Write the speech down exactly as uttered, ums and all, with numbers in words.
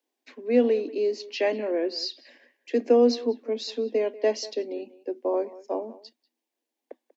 really is generous to those who pursue their destiny, the boy thought.